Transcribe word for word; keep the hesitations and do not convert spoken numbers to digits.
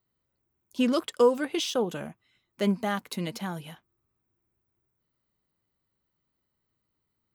He looked over his shoulder, then back to Natalia.